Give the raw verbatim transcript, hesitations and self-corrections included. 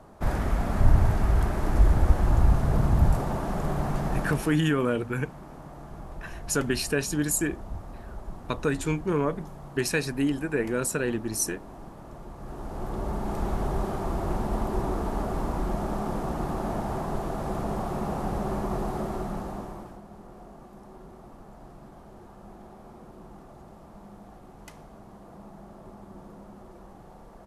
Kafayı yiyorlardı. Mesela Beşiktaşlı birisi, hatta hiç unutmuyorum abi, Beşiktaşlı değildi de Galatasaraylı birisi.